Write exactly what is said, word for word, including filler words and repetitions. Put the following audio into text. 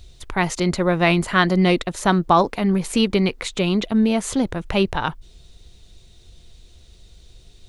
pressed into Ravone's hand a note of some bulk and received in exchange a mere slip of paper.